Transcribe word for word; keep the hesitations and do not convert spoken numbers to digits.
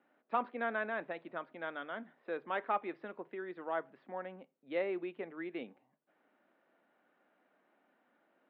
Tomsky nine nine nine, thank you, Tomsky nine nine nine, says, my copy of Cynical Theories arrived this morning. Yay, weekend reading.